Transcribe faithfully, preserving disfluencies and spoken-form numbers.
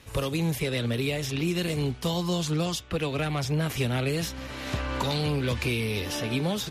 provincia de Almería es líder en todos los programas nacionales, con lo que seguimos